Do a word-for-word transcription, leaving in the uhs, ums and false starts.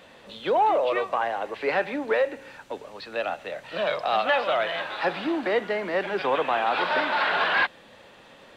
Your Did autobiography? You? Have you read... Oh, well, so they're not there. No, uh, no sorry. Have you read Dame Edna's autobiography?